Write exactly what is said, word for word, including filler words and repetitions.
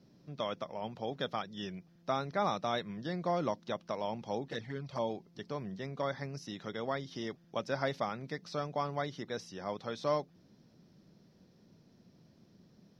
代特朗普嘅發言，但加拿大唔應該落入特朗普嘅圈套，亦都唔應該輕視佢嘅威脅，或者喺反擊相關威脅嘅時候退縮。